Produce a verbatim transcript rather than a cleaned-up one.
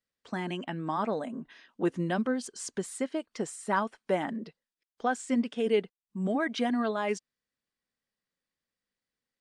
planning, and modeling with numbers specific to South Bend, plus indicated more generalized